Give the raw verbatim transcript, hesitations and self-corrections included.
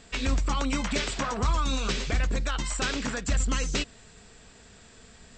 New phone you get for wrong. Better pick up, son, cause I just might be